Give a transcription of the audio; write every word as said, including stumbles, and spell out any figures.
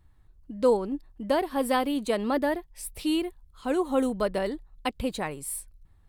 दोन दर हजारी जन्मदर स्थिर हळूहळू बदल अठ्ठेचाळीस.